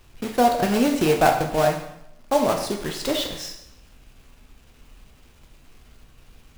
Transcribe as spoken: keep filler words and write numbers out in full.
He felt uneasy about the boy, almost superstitious.